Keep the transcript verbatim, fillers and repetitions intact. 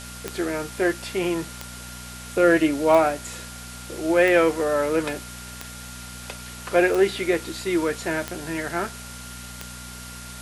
It's around thirteen thirty watts, way over our limit. But at least you get to see what's happening here, huh?